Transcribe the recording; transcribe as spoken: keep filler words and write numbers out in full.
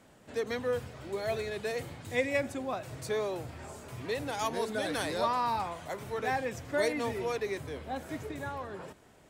Remember, we were early in the day? eight A M to what? Till midnight, almost midnight. midnight. Wow. Right before that is crazy. Waiting on Floyd to get there. That's sixteen hours.